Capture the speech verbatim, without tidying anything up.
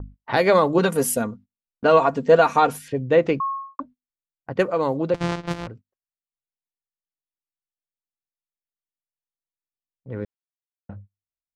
حاجة موجودة في السماء، لو حطيت لها حرف في بداية الج- هتبقى موجودة.